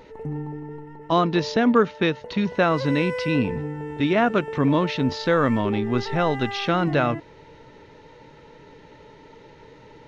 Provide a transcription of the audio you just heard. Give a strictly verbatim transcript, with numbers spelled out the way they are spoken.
On December fifth two thousand eighteen, the Abbott promotion ceremony was held at Shandao